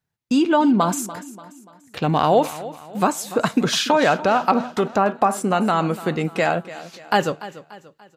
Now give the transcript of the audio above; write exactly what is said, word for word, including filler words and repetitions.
Elon Musk, Klammer auf, was für ein bescheuerter, aber total passender Name für den Kerl. Also,